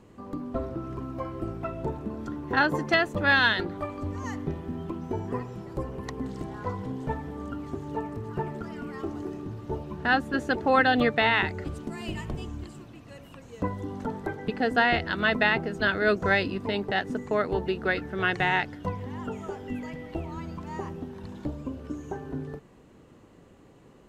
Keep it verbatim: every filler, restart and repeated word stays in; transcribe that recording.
How's the test run? How's the support on your back? It's great. I think this would be good for you. Because I, my back is not real great. You think that support will be great for my back? Yeah, it's like reclining back.